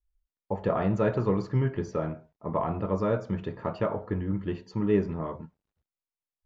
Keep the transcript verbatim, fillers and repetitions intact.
Auf der einen Seite soll es gemütlich sein, aber andererseits möchte Katja auch genügend Licht zum Lesen haben.